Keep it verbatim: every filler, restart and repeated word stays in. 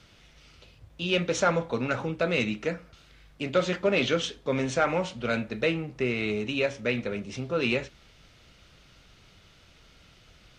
Y empezamos con una junta médica, y entonces con ellos comenzamos durante veinte días, veinte a veinticinco días,